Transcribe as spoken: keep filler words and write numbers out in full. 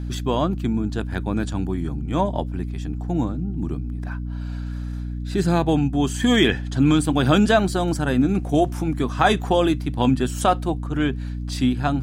오십 원, 긴 문자 백 원의 정보 이용료, 어플리케이션 콩은 무료입니다. 시사본부 수요일 전문성과 현장성 살아있는 고품격 하이 퀄리티 범죄 수사 토크를 지향